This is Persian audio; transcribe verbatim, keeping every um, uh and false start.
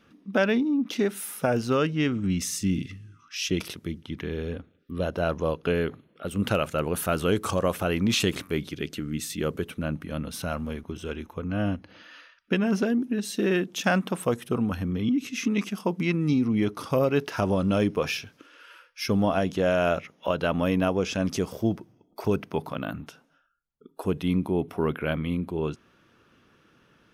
برای اینکه فضای ویسی شکل بگیره و در واقع از اون طرف در واقع فضای کارآفرینی شکل بگیره که ویسی ها بتونن بیان و سرمایه گذاری کنن، به نظر میرسه چند تا فاکتور مهمه. یکیش اینه که خب یه نیروی کار توانایی باشه. شما اگر آدمایی نباشن که خوب کد بکنند، کدینگ و پروگرامینگ و